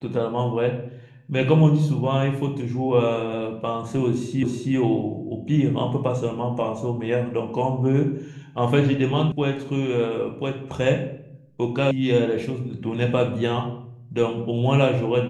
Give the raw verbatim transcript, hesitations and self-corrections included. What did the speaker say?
Totalement vrai. Mais comme on dit souvent, il faut toujours euh, penser aussi, aussi au, au pire. On ne peut pas seulement penser au meilleur. Donc, on veut, en fait, je demande pour être, euh, pour être prêt au cas où euh, les choses ne tournaient pas bien. Donc, au moins là, j'aurais